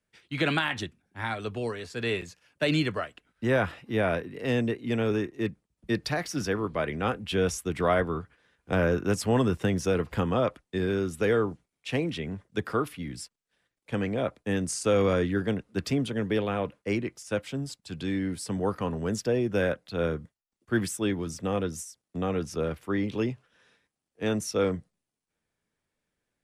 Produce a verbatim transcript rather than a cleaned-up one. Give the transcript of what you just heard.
You can imagine how laborious it is. They need a break. Yeah, yeah. And, you know, it it taxes everybody, not just the driver. Uh, that's one of the things that have come up is they are changing the curfews coming up. And so uh, you're going to, the teams are going to be allowed eight exceptions to do some work on Wednesday that uh, previously was not as, not as uh, freely. And so